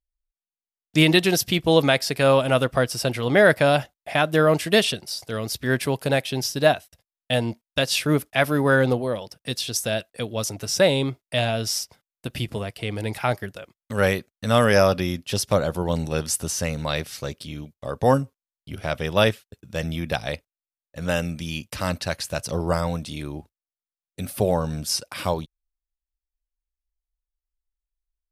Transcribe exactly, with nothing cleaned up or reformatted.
The indigenous people of Mexico and other parts of Central America had their own traditions, their own spiritual connections to death. And that's true of everywhere in the world. It's just that it wasn't the same as the people that came in and conquered them. Right. In all reality, just about everyone lives the same life. Like, you are born, you have a life, then you die. And then the context that's around you informs how